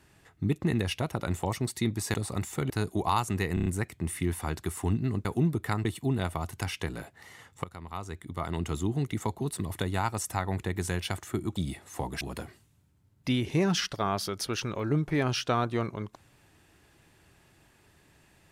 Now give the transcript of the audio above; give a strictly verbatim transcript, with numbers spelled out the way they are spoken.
Mitten in der Stadt hat ein Forschungsteam bisher das an völlige Oasen der Insektenvielfalt gefunden und der unbekanntlich unerwarteter Stelle. Volker Mrazek über eine Untersuchung, die vor kurzem auf der Jahrestagung der Gesellschaft für Ökologie vorgestellt wurde. Die Heerstraße zwischen Olympiastadion und